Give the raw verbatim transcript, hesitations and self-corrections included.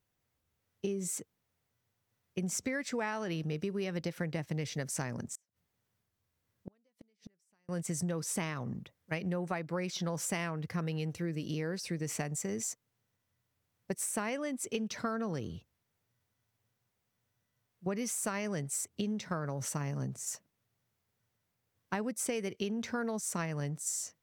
is in spirituality, maybe we have a different definition of silence. One definition of silence is no sound, right? No vibrational sound coming in through the ears, through the senses. But silence internally. What is silence? Internal silence. I would say that internal silence